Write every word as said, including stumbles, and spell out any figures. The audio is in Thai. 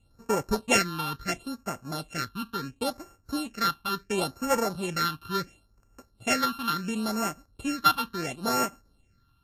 ตรวจทุกวันเลยพอที่กลับมาจากญี่ปุ่นปุ๊บพี่กลับไปตรวจที่โรงพยาบาลคือพอลงสนามบินมันอ่ะพี่ก็ไปตรวจว่า